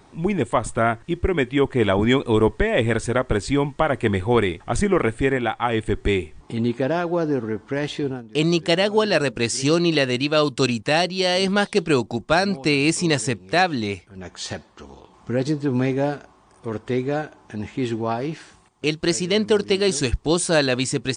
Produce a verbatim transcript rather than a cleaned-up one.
muy nefasta y prometió que la Unión Europea ejercerá presión para que mejore. Así lo refiere la A F P. En Nicaragua, en Nicaragua la represión y la deriva autoritaria es más que preocupante, es inaceptable. El presidente Ortega y su esposa, la vicepresidenta